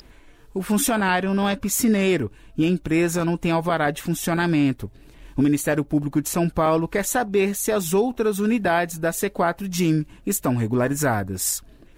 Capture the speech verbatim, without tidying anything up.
O funcionário não é piscineiro e a empresa não tem alvará de funcionamento. O Ministério Público de São Paulo quer saber se as outras unidades da C quatro D I M estão regularizadas.